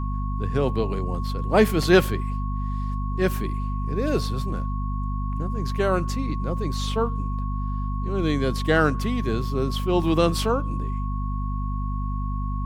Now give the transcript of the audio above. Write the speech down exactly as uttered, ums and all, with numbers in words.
The hillbilly once said, life is iffy. Iffy. It is, isn't it? Nothing's guaranteed. Nothing's certain. The only thing that's guaranteed is that it's filled with uncertainty.